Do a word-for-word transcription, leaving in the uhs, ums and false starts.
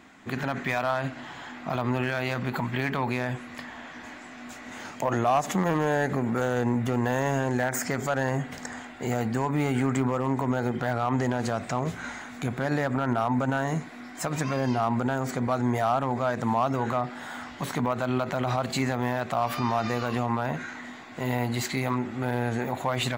कितना प्यारा है अल्हम्दुलिल्लाह। ये अभी कंप्लीट हो गया है। और लास्ट में मैं जो नए हैं लैंडस्केपर हैं या जो भी है यूट्यूबर, उनको मैं पैगाम देना चाहता हूँ कि पहले अपना नाम बनाएं, सबसे पहले नाम बनाएं, उसके बाद मियार होगा, एतमाद होगा, उसके बाद अल्लाह ताला हर चीज़ हमें अता फरमा देगा जो हमें जिसकी हम ख्वाहिश रख